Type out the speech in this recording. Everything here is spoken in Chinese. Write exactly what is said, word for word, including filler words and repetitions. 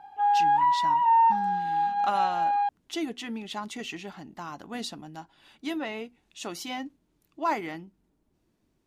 致命伤。嗯，呃，这个致命伤确实是很大的。为什么呢？因为首先外人